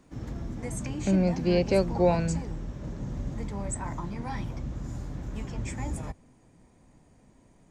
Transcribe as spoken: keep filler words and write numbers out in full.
У медведя гон.